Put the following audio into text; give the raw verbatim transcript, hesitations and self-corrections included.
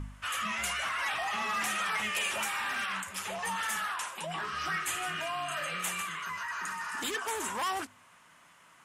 You both wrong.